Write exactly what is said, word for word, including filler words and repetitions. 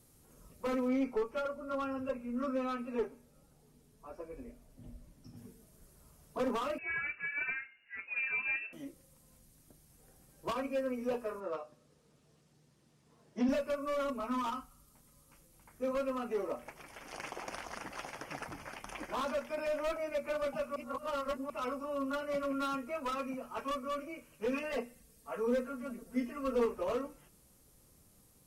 మరి ఈ కొట్లాడుకున్న వాళ్ళందరికీ ఇల్లు నేనా అంటే లేదు, ఆ సంగతి లేదు. మరి వాడికి వాడికి ఏదైనా ఇల్లు ఎక్కడ ఉన్నదా? ఇల్లు ఎక్కడ ఉన్నదా? మనమా లేకపోతే మన దేవుడా? నాకు ఎక్కడ లేదో నేను ఎక్కడ పడతా అడుగు ఉన్నా నేను ఉన్నా అంటే వాడి అటువంటి వాడికి నేనే అడుగు ఎక్కడ బీచ్లు మొదలు వాళ్ళు